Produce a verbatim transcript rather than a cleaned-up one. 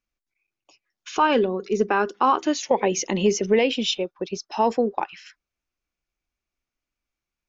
Firelord is about Arthur Strice and his relationship with his powerful wife.